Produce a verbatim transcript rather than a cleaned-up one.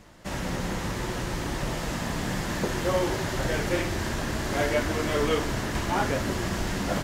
Yo, I gotta take it. I gotta do another loop. Okay.